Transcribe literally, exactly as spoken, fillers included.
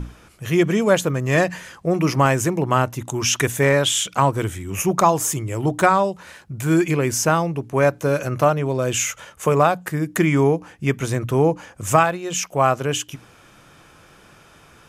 Reabriu esta manhã um dos mais emblemáticos cafés algarvios, o Calcinha, local de eleição do poeta António Aleixo. Foi lá que criou e apresentou várias quadras que